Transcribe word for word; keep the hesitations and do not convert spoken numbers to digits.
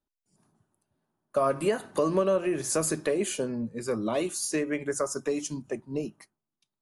Cardiac pulmonary resuscitation is a life-saving resuscitation technique.